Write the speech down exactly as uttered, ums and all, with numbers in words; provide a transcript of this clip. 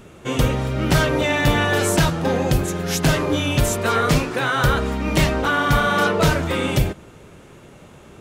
Но не забудь, что нить тонка.